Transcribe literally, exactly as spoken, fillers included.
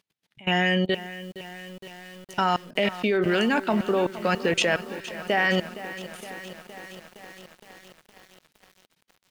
And, and, and, and um, if you're really not comfortable with going to the gym, then